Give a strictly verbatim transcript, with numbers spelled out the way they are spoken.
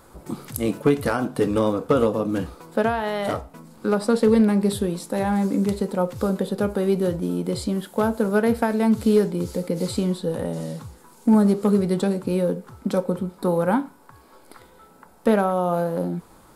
È inquietante il nome, però vabbè. Però è... Ciao. Lo sto seguendo anche su Instagram, mi piace troppo, mi piace troppo i video di The Sims quattro, vorrei farli anch'io, perché The Sims è uno dei pochi videogiochi che io gioco tuttora, però